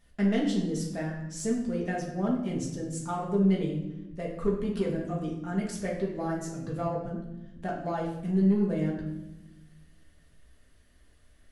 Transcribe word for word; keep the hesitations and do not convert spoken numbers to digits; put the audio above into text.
I mention this fact simply as one instance out of the many that could be given of the unexpected lines of development that life in the new land